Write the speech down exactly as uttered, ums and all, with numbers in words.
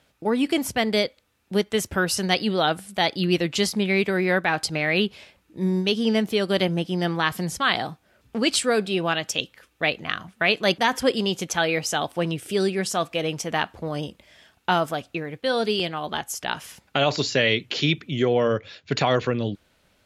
or you can spend it with this person that you love, that you either just married or you're about to marry, making them feel good and making them laugh and smile. Which road do you want to take right now, right? Like, that's what you need to tell yourself when you feel yourself getting to that point of like irritability and all that stuff. I also say keep your photographer in the